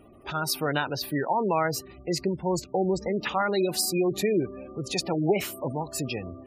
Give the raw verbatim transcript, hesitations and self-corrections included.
Past for an atmosphere on Mars is composed almost entirely of C O two, with just a whiff of oxygen.